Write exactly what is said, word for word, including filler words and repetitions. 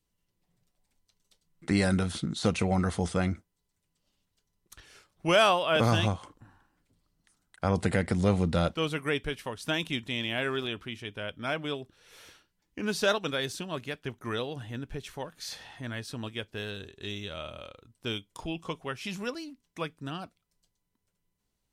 The end of such a wonderful thing. Well, I oh, think I don't think I could live with that. Those are great pitchforks. Thank you, Danny. I really appreciate that. And I will, in the settlement, I assume I'll get the grill and the pitchforks, and I assume I'll get the a, uh, the cool cookware. She's really like not